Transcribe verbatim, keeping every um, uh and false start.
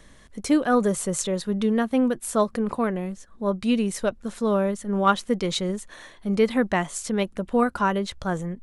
The two eldest sisters would do nothing but sulk in corners, while Beauty swept the floors and washed the dishes, and did her best to make the poor cottage pleasant.